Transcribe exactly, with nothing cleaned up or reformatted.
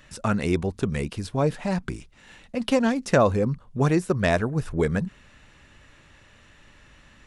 is unable to make his wife happy. And can I tell him what is the matter with women?